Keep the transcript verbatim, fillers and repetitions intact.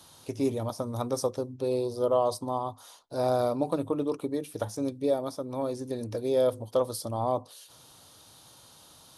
كتير، يعني مثلا هندسة، طب، زراعة، صناعة. آه ممكن يكون له دور كبير في تحسين البيئة، مثلا إن هو يزيد الإنتاجية في مختلف الصناعات.